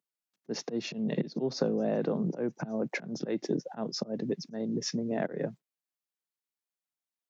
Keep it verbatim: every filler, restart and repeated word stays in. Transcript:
The station is also aired on low-powered translators outside of its main listening area.